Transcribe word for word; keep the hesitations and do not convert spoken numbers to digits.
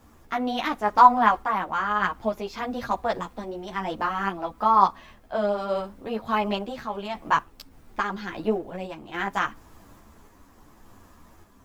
อันนี้อาจจะต้องแล้วแต่ว่า position ที่เขาเปิดรับตอนนี้มีอะไรบ้างแล้วก็เอ่อ requirement ที่เขาเรียกแบบตามหาอยู่อะไรอย่างเงี้ยจ้ะ